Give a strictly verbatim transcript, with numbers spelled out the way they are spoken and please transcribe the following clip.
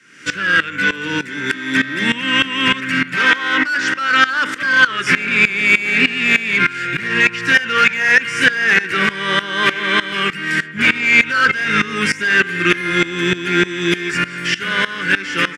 امروز شاه شاه